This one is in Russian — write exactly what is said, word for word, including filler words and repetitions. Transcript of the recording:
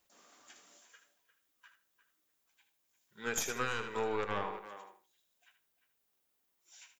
Начинаем новый раунд.